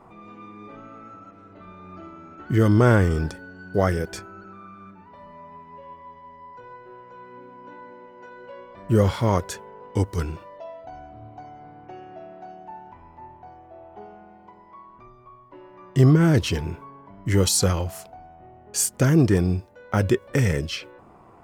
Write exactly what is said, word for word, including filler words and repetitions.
Your mind quiet. Your heart open. Imagine yourself standing at the edge